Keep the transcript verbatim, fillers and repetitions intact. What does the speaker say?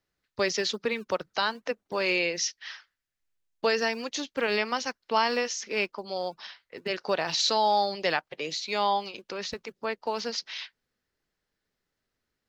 Pues es súper importante, pues pues hay muchos problemas actuales eh, como del corazón, de la presión y todo este tipo de cosas